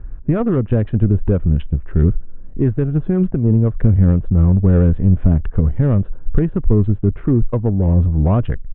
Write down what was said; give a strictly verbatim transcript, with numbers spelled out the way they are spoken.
The other objection to this definition of truth is that it assumes the meaning of coherence noun, whereas in fact coherence presupposes the truth of the laws of logic.